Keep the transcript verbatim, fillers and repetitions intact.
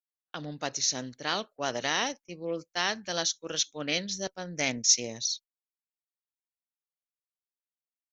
amb un pati central quadrat i voltat de les corresponents dependències.